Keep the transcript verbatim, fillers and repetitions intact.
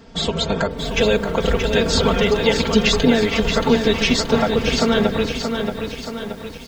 Собственно, как человек, который пытается смотреть диалектически на вещи, какой-то чисто такой персонально